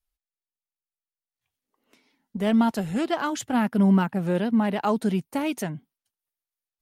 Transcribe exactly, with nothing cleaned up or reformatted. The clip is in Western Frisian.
Der moatte hurde ôfspraken oer makke wurde mei de autoriteiten.